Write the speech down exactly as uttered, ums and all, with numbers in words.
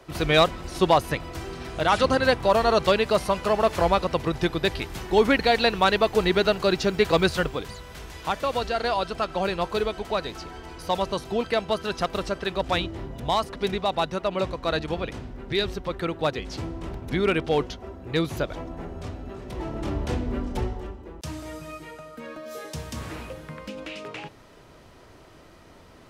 Mayor Subhash Singh राजधानी में कोरोनार दैनिक संक्रमण क्रमागत वृद्धि को देखि कोविड गाइडलाइन मानिबाकू निवेदन करिसेंती कमिशनरेट पुलिस। हाट बजार में अजथा गहली न करबाकू कुआଯାଇଛି। समस्त स्कूल कैंपस रे छात्र छात्री पई मास्क पिंधिबा बाध्यतामूलक कराजिबो बोली BMC पक्षरु कुआଯାଇଛି। Bureau report news seven.